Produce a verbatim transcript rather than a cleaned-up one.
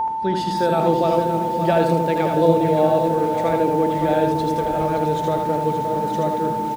Please, she said, I hope I don't, you guys don't think I'm blowing you off or trying to avoid you guys. Just that I don't have an instructor. I'm looking for an instructor.